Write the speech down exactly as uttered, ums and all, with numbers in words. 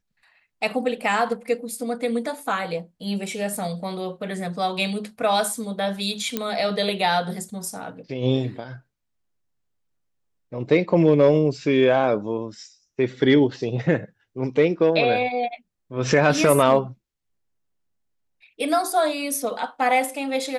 É complicado porque costuma ter muita falha em investigação, quando, por exemplo, alguém muito próximo da vítima é o delegado responsável. Sim, pá. Não tem como não se, ah, vou ser frio, sim. Não tem como, né? É, Vou ser e assim, racional. e não só isso, a- parece que a investigação